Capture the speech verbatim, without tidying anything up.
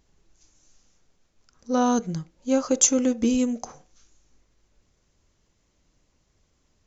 ладно я хочу любимку